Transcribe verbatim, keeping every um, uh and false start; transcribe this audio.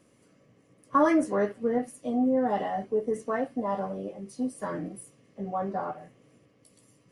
Hollingsworth lives in Murrieta with his wife Natalie and two sons, and one daughter.